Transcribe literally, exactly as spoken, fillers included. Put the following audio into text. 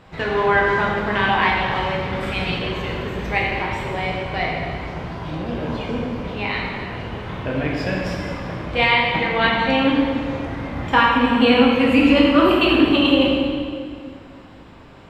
The lure from Coronado Island all the way to the San Diego Zoo because it's right across the way, but yeah, that's true. Yeah. That makes sense. Dad, if you're watching, talking to you because you didn't believe me.